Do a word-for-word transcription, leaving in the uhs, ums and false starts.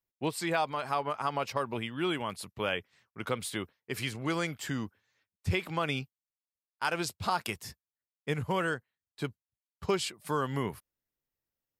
We'll see how much how how much hardball he really wants to play when it comes to if he's willing to take money out of his pocket in order to push for a move.